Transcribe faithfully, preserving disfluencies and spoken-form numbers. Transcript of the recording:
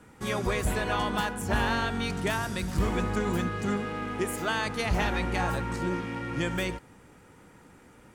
You're wasting all my time, you got me grooving through and through. It's like you haven't got a clue. You make